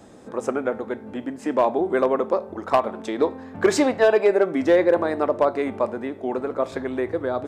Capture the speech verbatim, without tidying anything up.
President advocate Bipin C Babu വിളവെടുപ്പ് ഉദ്ഘാടനം ചെയ്തു. കൃഷി വിജ്ഞാന കേന്ദ്രം വിജയകരമായി നടപ്പാക്കിയ ഈ പദ്ധതി കൂടുതൽ കർഷകരിലേക്ക് വ്യാപിച്ചു